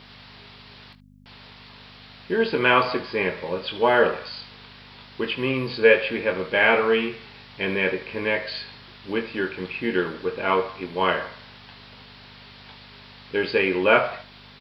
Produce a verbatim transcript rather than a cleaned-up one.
Here's a mouse example. It's wireless, which means that you have a battery and that it connects with your computer without a wire. There's a left